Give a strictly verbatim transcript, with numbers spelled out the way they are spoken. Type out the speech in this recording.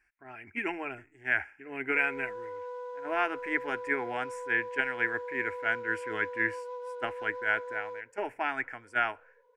crime. You don't want to. Yeah. You don't want to go down that road. And a lot of the people that do it once, they're generally repeat offenders who like do stuff like that down there until it finally comes out.